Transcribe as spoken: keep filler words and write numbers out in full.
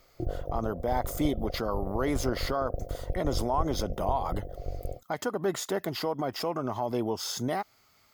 on their back feet, which are razor sharp and as long as a dog. I took a big stick and showed my children how they will snap